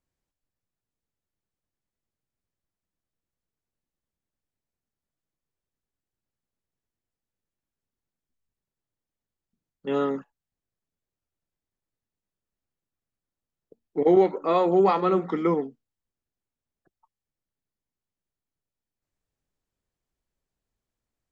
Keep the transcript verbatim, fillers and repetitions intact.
اه. وهو اه وهو عملهم كلهم.